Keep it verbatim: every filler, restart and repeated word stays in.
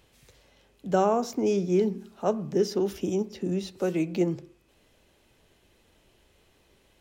Da Snigelen hadde så fint hus på ryggen.